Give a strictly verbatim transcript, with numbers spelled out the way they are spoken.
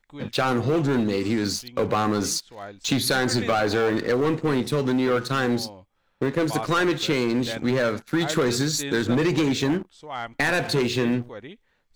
John Holdren made. He was Obama's chief science advisor, and at one point he told the New York Times, when it comes to climate change, we have three choices. There's mitigation, adaptation,